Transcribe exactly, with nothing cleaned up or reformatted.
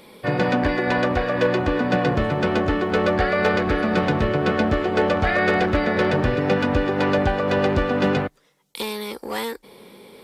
And it went